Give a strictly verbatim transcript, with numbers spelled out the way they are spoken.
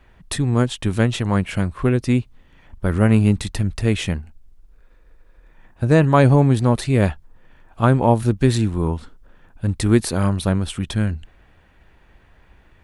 too much to venture my tranquility by running into temptation. And then my home is not here. I am of the busy world, and to its arms I must return.